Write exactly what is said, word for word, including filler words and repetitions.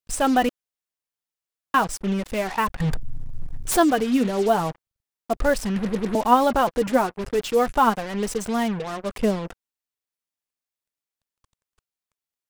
Somebody house when the affair happened. Somebody you know well. A person who would know all about the drug with which your father and Missus Langmore were killed.